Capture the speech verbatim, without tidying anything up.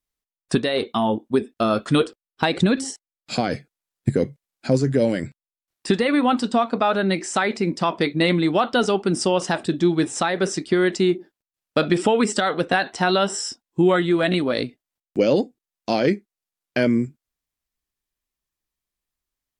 Today uh, with uh, Knut. Hi, Knut. Hi, Nico. How's it going? Today we want to talk about an exciting topic, namely, what does open source have to do with cybersecurity? But before we start with that, tell us, who are you anyway? Well, I am